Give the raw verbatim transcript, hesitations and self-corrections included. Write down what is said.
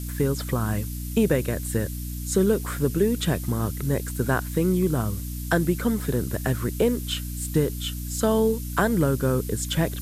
feels fly. eBay gets it. So look for the blue check mark next to that thing you love and be confident that every inch, stitch, sole, and logo is checked